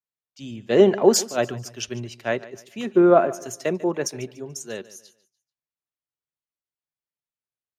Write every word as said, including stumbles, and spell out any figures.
Die Wellenausbreitungsgeschwindigkeit ist viel höher als das Tempo des Mediums selbst.